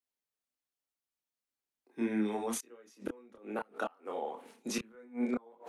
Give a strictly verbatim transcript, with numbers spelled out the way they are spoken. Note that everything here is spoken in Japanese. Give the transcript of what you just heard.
うん、面白いし、どんどんなんかあの自分の